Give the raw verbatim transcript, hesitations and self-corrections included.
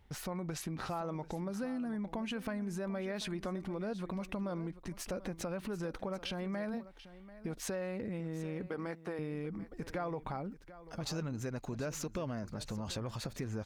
אסונו בשמחה על המקום הזה, אלא ממקום שלפעמים זה מה יש ואיתו נתמודד, וכמו שאתה אומר, תצרף לזה את כל הקשיים האלה, יוצא באמת אתגר לא קל. אבל שזה נקודה סופר מעניינת, מה שאתה אומר, עכשיו לא חשבתי על זה